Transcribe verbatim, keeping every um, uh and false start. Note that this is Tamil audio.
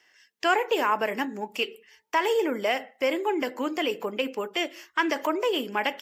தொரட்டி ஆபரணம் மூக்கில், தலையிலுள்ள பெருங்கொண்ட கூந்தலை கொண்டை போட்டு அந்த கொண்டையை மடக்கி